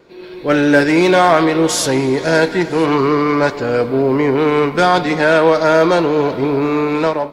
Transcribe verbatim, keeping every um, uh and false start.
والذين عملوا السيئات ثم تابوا من بعدها وآمنوا إن رب